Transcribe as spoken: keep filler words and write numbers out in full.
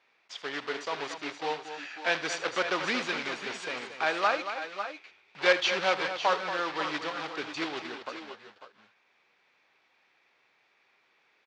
for you, but it's almost equal. And this, but the reasoning is the same. I like that you have a partner where you don't have to deal with your partner.